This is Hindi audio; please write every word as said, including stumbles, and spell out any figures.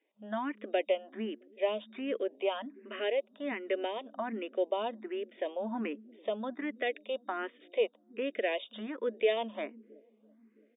नॉर्थ बटन द्वीप राष्ट्रीय उद्यान भारत के अंडमान और निकोबार द्वीप समूह में समुद्र तट के पास स्थित एक राष्ट्रीय उद्यान है।